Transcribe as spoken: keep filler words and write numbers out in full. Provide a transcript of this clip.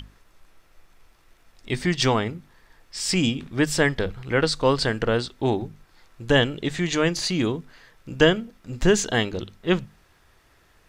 If you join C with center, let us call center as O, then if you join C O, then this angle, if